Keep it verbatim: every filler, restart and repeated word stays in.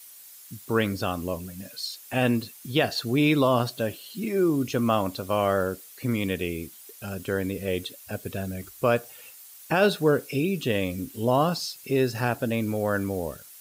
brings on loneliness. And yes, we lost a huge amount of our community uh, during the AIDS epidemic. But as we're aging, loss is happening more and more.